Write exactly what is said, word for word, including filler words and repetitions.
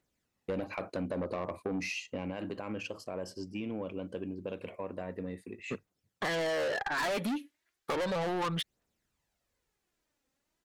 ديانات حتى انت ما تعرفهمش، يعني هل بتعامل الشخص على اساس دينه ولا انت بالنسبة لك الحوار ده عادي ما يفرقش؟ آه عادي، طالما هو مش